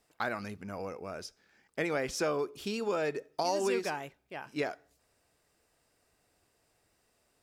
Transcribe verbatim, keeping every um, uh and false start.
I don't even know what it was. Anyway, so he would He's always... a zoo guy, yeah. Yeah.